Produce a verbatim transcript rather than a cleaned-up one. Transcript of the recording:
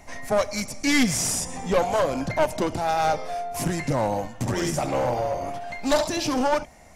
For it is your month of total freedom. Praise the Lord. Nothing should hold